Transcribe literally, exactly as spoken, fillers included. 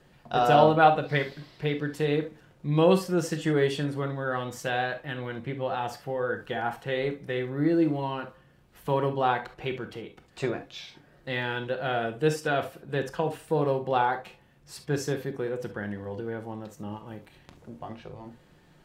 It's um, all about the paper, paper tape. Most of the situations when we're on set and when people ask for gaff tape, they really want photo black paper tape. Two inch. And uh, this stuff that's called photo black specifically, that's a brand new rule. Do we have one that's not like... A bunch of them.